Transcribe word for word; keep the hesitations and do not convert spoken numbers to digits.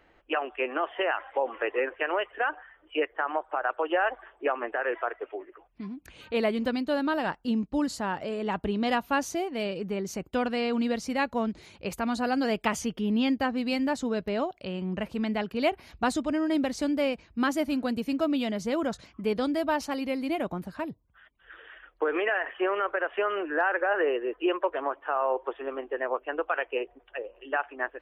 y aunque no sea competencia nuestra, sí estamos para apoyar y aumentar el parque público. Uh-huh. El Ayuntamiento de Málaga impulsa eh, la primera fase de, del sector de universidad con, estamos hablando de casi quinientas viviendas V P O en régimen de alquiler. Va a suponer una inversión de más de cincuenta y cinco millones de euros. ¿De dónde va a salir el dinero, concejal? Pues mira, ha sido una operación larga de, de tiempo que hemos estado posiblemente negociando para que eh, la financiación